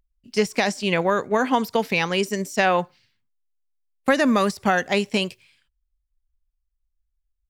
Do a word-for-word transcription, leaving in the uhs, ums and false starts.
discussed, you know, we're, we're homeschool families. And so for the most part, I think